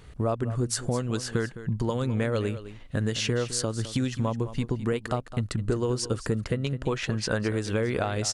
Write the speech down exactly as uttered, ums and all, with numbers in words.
Robin Hood's horn was heard blowing merrily, and the sheriff saw the huge mob of people break up into billows of contending portions under his very eyes.